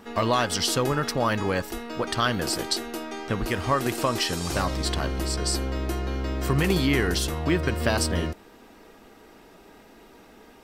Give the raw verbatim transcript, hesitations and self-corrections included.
Our lives are so intertwined with "what time is it?" that we can hardly function without these timepieces. For many years, we have been fascinated